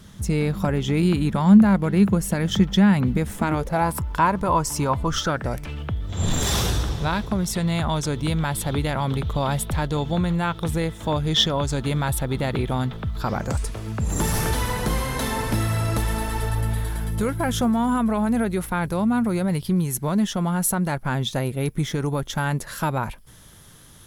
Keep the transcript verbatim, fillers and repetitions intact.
خارجه ایران درباره گسترش جنگ به فراتر از غرب آسیا هشدار داد. و کمیسیون آزادی مذهبی در آمریکا از تداوم نقض فاحش آزادی مذهبی در ایران خبر داد. درود بر شما همراهان رادیو فردا، من رویا ملکی میزبان شما هستم در پنج دقیقه پیش رو با چند خبر.